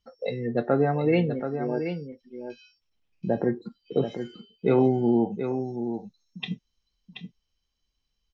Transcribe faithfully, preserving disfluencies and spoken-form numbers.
É, dá pra ganhar uma graninha, dá pra ganhar uma graninha, tá ligado? Dá pra, eu, dá pra, eu, eu,